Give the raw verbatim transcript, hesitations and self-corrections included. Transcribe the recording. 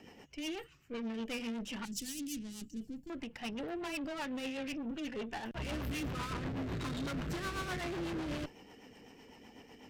ठीक है, फिर मिलते हैं जहाँ जाएंगे वो आप लोगों को दिखाएंगे। ओ माय गॉड, मैं इयररिंग भूल गई था। एवरीवन, हम लोग जा रहे हैं।